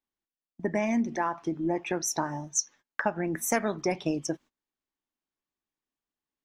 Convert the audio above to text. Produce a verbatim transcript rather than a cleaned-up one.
The band adopted retro styles, covering several decades of